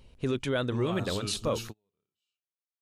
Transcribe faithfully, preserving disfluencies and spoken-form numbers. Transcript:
He looked around the room and no one spoke.